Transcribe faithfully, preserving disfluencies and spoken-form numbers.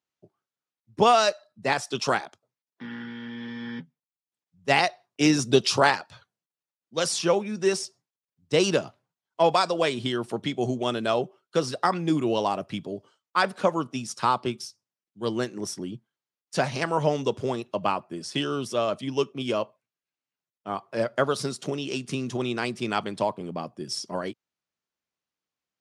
But that's the trap. That is the trap. Let's show you this data. Oh, by the way, here for people who want to know, because I'm new to a lot of people, I've covered these topics relentlessly to hammer home the point about this. Here's, uh, if you look me up, uh, ever since twenty eighteen, twenty nineteen, I've been talking about this. All right.